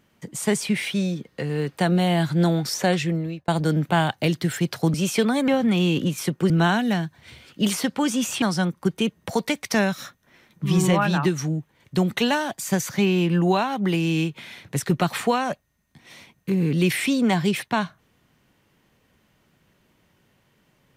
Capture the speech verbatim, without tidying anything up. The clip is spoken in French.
Ça suffit, euh, ta mère, non, ça je ne lui pardonne pas, elle te fait trop. Positionnerait bien et il se pose mal. Il se positionne dans un côté protecteur vis-à-vis voilà. de vous. Donc là, ça serait louable et parce que parfois euh, les filles n'arrivent pas.